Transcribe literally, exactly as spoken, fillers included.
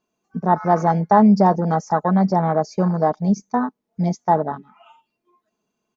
Representant ja d'una segona generació modernista, més tardana.